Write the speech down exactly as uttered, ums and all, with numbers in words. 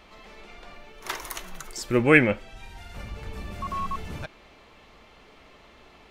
Spróbujmy.